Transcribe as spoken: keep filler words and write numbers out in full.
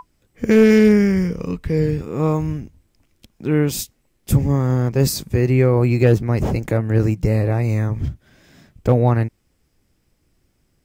Okay, um, there's uh, this video. You guys might think I'm really dead. I am. Don't want to.